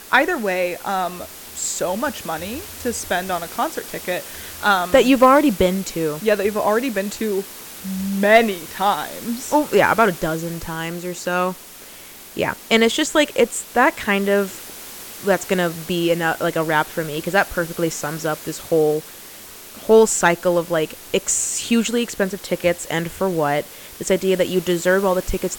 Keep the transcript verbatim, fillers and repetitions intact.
Either way, um, so much money to spend on a concert ticket. Um, that you've already been to. Yeah, that you've already been to many times. Oh, yeah, about a dozen times or so. Yeah, and it's just like, it's that kind of, that's going to be enough, like a wrap for me, because that perfectly sums up this whole whole cycle of like ex- hugely expensive tickets and for what. This idea that you deserve all the tickets